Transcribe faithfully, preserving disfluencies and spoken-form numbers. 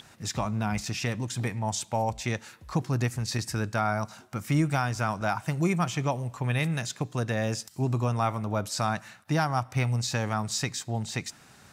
It's got a nicer shape, looks a bit more sportier, a couple of differences to the dial. But for you guys out there, I think we've actually got one coming in next couple of days. We'll be going live on the website. The R R P, I'm going to say around six one six.